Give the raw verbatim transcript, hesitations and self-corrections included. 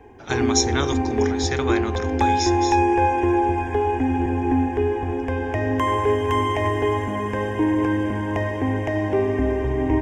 almacenados como reserva en otros países.